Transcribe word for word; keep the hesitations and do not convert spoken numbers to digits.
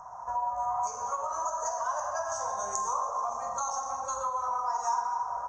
এই দ্রবণের মধ্যে আরেকটা বিষয় জড়িত, সমৃদ্ধ অসমৃদ্ধ দ্রবণ আমরা পাইলাম।